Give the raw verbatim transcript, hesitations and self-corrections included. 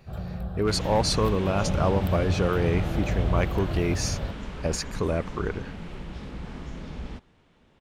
It was also the last album by Jarre featuring Michael Gase as collaborator.